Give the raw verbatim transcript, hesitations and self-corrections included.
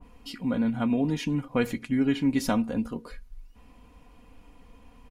um einen harmonischen, häufig lyrischen Gesamteindruck.